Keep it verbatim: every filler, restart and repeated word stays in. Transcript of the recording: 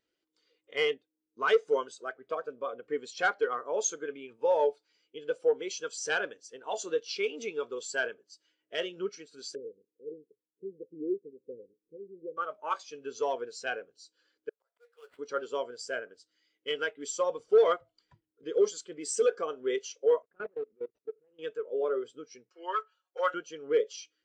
And life forms, like we talked about in the previous chapter, are also going to be involved in the formation of sediments and also the changing of those sediments, adding nutrients to the sediment, adding the pH of the sediment, changing the amount of oxygen dissolved in the sediments, the particulates which are dissolved in the sediments. And like we saw before, the oceans can be silicon rich or carbonate rich, depending if the water is nutrient poor or nutrient rich.